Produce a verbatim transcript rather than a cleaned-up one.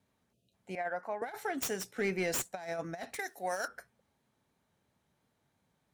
The article references previous biometric work.